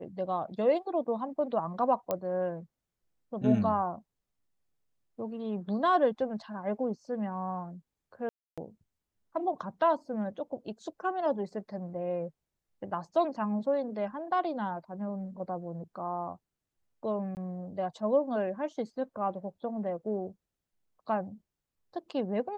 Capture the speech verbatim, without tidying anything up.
내가 여행으로도 한 번도 안 가봤거든. 그래서 음. 뭔가 여기 문화를 좀 잘 알고 있으면 그래도 한번 갔다 왔으면 조금 익숙함이라도 있을 텐데 낯선 장소인데 한 달이나 다녀온 거다 보니까 조금 내가 적응을 할 수 있을까도 걱정되고 약간 특히 외국